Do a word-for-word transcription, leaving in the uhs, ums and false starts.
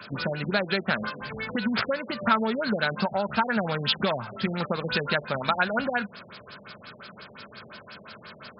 نشندگی و اجرای طنز که دوستانی که تمایل دارن تا آخر نمایشگاه توی این مسابقه شرکت کنن و الان در